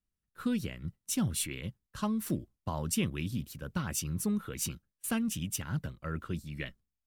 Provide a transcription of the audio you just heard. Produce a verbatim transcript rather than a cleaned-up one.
科研、教学、康复、保健为一体的大型综合性三级甲等儿科医院，